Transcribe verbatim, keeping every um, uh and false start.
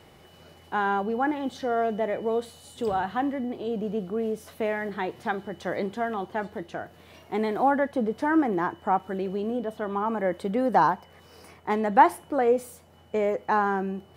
Uh, we want to ensure that it roasts to one hundred eighty degrees Fahrenheit temperature, internal temperature. And in order to determine that properly, we need a thermometer to do that. And the best place is, um,